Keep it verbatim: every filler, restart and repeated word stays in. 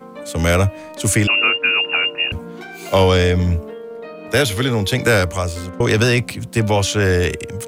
som er der. Sofie. Og øh, der er selvfølgelig nogle ting, der presser sig på. Jeg ved ikke, det er vores... Øh,